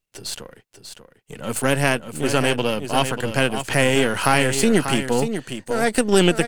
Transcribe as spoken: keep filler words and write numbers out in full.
the story, the story. You know, if Red Hat if is Red unable Hat to offer competitive to pay or hire, senior, or hire people, senior people, I could limit the